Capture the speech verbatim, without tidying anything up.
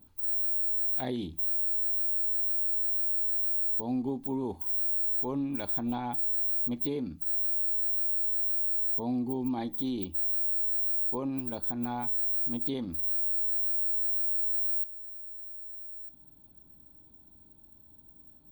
Ai Ponggu puluh kun lakhana mitim. Ponggu maiki kun lakhana mitim.